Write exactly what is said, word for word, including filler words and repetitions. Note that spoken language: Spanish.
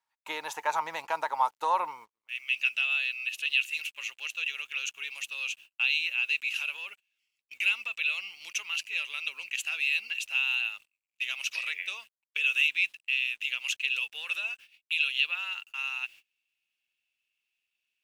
que en este caso a mí me encanta como actor. Me encantaba en Stranger Things, por supuesto, yo creo que lo descubrimos todos ahí, a David Harbour. Gran papelón, mucho más que Orlando Bloom, que está bien, está, digamos, correcto, sí. Pero David, eh, digamos que lo borda y lo lleva a...